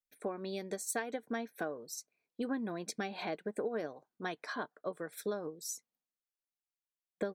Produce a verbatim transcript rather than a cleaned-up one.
for me in the sight of my foes. You anoint my head with oil, my cup overflows. The